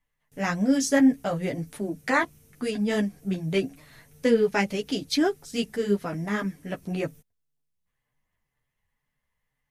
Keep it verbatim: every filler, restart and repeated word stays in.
là ngư dân ở huyện Phù Cát, Quy Nhơn, Bình Định, từ vài thế kỷ trước di cư vào Nam lập nghiệp.